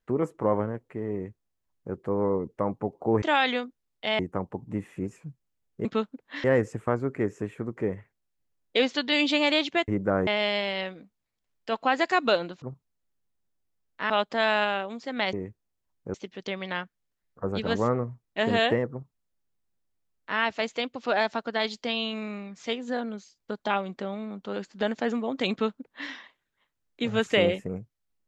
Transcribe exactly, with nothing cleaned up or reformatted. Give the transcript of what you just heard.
futuras provas, né? Porque eu tô, tá um pouco corrido Petróleo. e tá um pouco difícil. E, Tipo, e aí, você faz o quê? Você estuda o quê? eu estudo engenharia de petróleo. E daí? É, tô quase acabando. Ah, falta um semestre Eu pra eu terminar. quase E você? acabando? Tem Aham. tempo? Ah, faz tempo. fo- A faculdade tem seis anos total, então tô estudando faz um bom tempo. E Ah, sim, você? sim.